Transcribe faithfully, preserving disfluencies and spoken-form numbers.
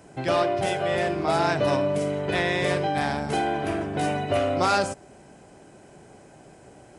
God came in my heart, and now my